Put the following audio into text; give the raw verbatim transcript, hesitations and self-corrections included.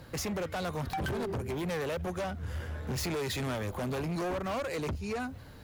Siempre está en la Constitución porque viene de la época del siglo diecinueve, cuando el gobernador elegía